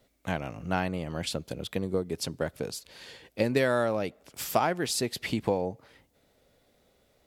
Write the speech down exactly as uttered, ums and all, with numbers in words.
I don't know, nine a.m. or something. I was going to go get some breakfast. And there are like five or six people